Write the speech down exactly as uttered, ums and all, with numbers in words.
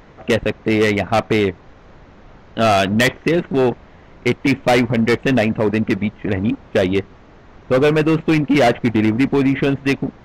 कह सकते हैं यहाँ पे नेट सेल्स वो एट्टी फाइव हंड्रेड से नाइन थाउजेंड के बीच रहनी चाहिए। तो अगर मैं दोस्तों इनकी आज की डिलीवरी पोजीशंस देखूं